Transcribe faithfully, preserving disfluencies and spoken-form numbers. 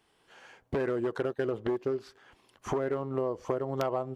Pero yo creo que los Beatles fueron, lo, fueron una banda